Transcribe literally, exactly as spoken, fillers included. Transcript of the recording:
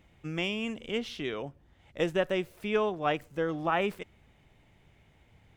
The main issue is that they feel like their life